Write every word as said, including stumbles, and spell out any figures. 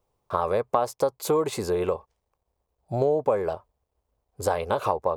हांवें पास्ता चड शिजयलो, मोव पडला, जायना खावपाक.